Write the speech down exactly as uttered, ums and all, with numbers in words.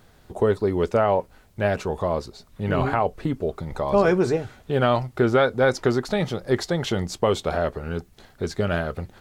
quickly without natural causes, you know, mm-hmm. how people can cause oh, it. Oh, it was, yeah. You know, because that, that's because extinction extinction's supposed to happen. It, it's going to happen.